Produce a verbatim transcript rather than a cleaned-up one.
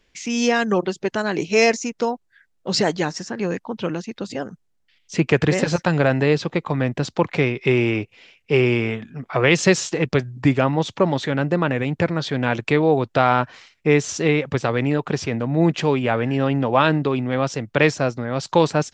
policía, no respetan al ejército, o sea, ya se salió de control la situación, Sí, qué tristeza ¿ves? tan grande eso que comentas porque eh, eh, a veces, eh, pues digamos, promocionan de manera internacional que Bogotá es, eh, pues ha venido creciendo mucho y ha venido innovando y nuevas empresas, nuevas cosas,